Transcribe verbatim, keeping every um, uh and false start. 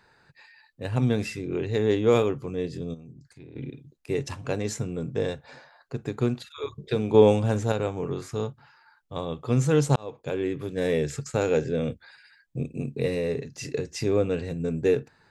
한 명씩을 해외 유학을 보내주는 그게 잠깐 있었는데 그때 건축 전공한 사람으로서 어, 건설 사업 관리 분야의 석사 과정에 지- 지원을 했는데